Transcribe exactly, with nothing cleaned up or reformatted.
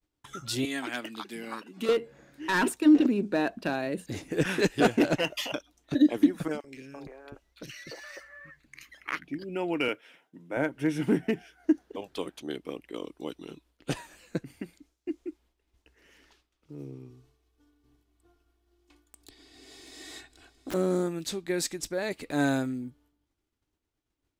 G M having to do it. Get ask him to be baptized. Have you found God? Do you know what a baptism is? Don't talk to me about God, white man. um, until Ghost gets back, um,